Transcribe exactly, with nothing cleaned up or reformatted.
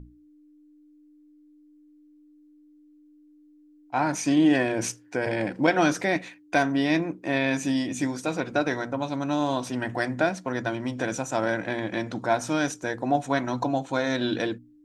Ah, sí, este, bueno, es que también, eh, si, si gustas, ahorita te cuento más o menos, si me cuentas, porque también me interesa saber, eh, en tu caso, este, cómo fue, ¿no? ¿Cómo fue el, el